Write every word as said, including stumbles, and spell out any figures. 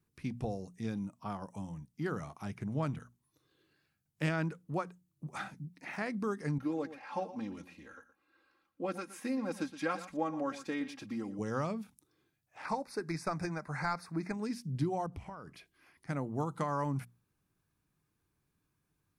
people in our own era, I can wonder. And what Hagberg and Gulick helped me with here was that seeing this as just one more stage to be aware of helps it be something that perhaps we can at least do our part, kind of work our own